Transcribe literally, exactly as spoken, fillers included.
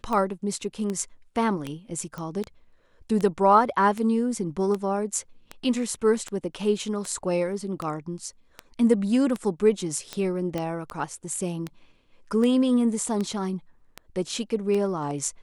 part of Mister King's family, as he called it, through the broad avenues and boulevards, interspersed with occasional squares and gardens, and the beautiful bridges here and there across the Seine, gleaming in the sunshine, that she could realize